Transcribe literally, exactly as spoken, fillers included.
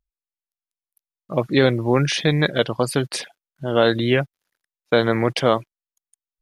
Auf ihren Wunsch hin erdrosselt Vallier seine Mutter.